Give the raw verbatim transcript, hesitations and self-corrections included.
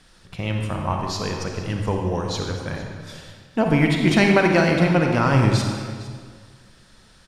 came from. Obviously, it's like an InfoWars sort of thing. No, but you're, you're talking about a guy. You're talking about a guy who's